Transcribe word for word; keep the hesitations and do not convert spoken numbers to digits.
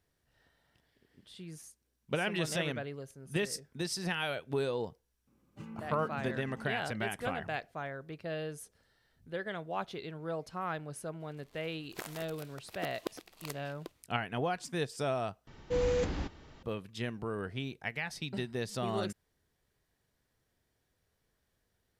she's. But I'm just saying, this to. this is how it will backfire. hurt the Democrats yeah, and backfire. It's going to backfire because they're going to watch it in real time with someone that they know and respect. You know. All right, now watch this uh, of Jim Breuer. He, I guess, he did this on.